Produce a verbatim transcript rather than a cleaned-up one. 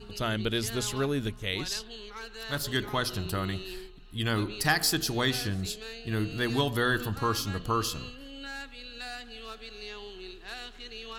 time, but is this really the case? That's a good question, Tony. You know, tax situations, you know, they will vary from person to person.